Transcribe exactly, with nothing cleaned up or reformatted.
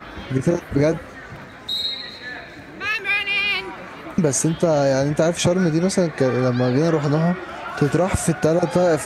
بجد. بس انت يعني انت عارف شرم دي مثلا ك... لما جينا رحناها تتراح في التلاتة